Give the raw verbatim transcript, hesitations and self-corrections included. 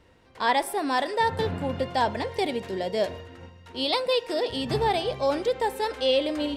அரச மருந்தாக்கல் கூட்டுத்தாபனம் தெரிவித்துள்ளது. இலங்கைக்கு இதுவரை ஒன்று தசம் ஏழு மில்லியன்